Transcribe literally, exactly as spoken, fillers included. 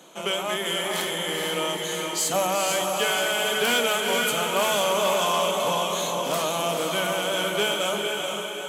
بمیرم سنگ دلم و تنها کن درد دلم